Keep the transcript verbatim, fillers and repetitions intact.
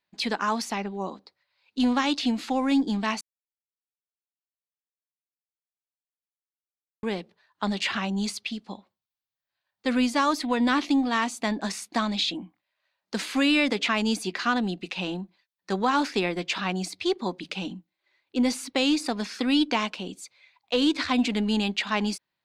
to the outside world, inviting foreign investors to grip on the Chinese people. The results were nothing less than astonishing. The freer the Chinese economy became, the wealthier the Chinese people became. In the space of three decades, eight hundred million Chinese